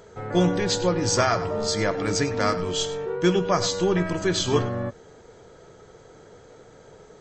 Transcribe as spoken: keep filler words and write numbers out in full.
contextualizados e apresentados pelo pastor e professor